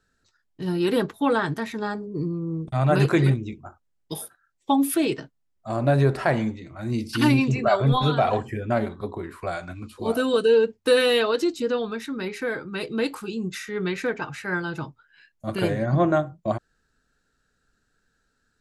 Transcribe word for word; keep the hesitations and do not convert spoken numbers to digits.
嗯、有点破烂，但是呢，嗯，啊，那就更没没应景了。荒废的，啊，那就太应景了。你极应百太应景的分之百，我哇！觉得那有个鬼出来能够出来。我的我的，对，我就觉得我们是没事儿没没苦硬吃，没事儿找事儿那种。OK，对，然后呢？